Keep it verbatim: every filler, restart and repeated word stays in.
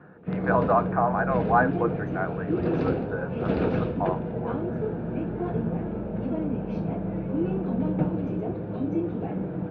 gmail dot com. I don't know why I'm butchering that lately, but uh, that's what it's called for.